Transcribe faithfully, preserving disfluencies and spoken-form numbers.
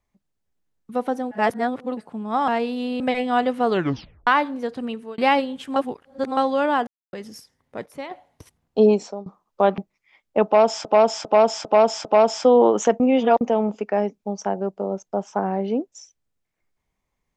Vou fazer um gasto dentro do grupo com nós, aí também olha o valor dos páginas, eu também vou olhar e a gente vou dando valor lá das coisas. Pode ser? Isso, pode. Eu posso, posso, posso, posso, posso. Você pode então ficar responsável pelas passagens.